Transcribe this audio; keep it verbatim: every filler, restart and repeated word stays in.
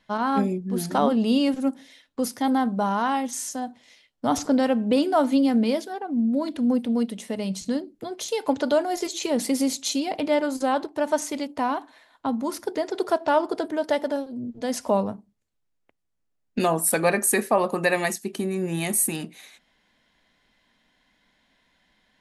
lá, buscar o Uhum. livro, buscar na Barça. Nossa, quando eu era bem novinha mesmo, era muito, muito, muito diferente. Não, não tinha, computador não existia. Se existia, ele era usado para facilitar a busca dentro do catálogo da biblioteca da, da escola. Nossa, agora que você falou quando era mais pequenininha, assim.